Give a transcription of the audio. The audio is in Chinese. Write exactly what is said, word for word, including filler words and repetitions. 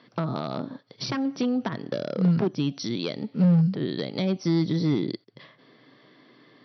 呃香精版的不羁之言，嗯，对对对，那一支就是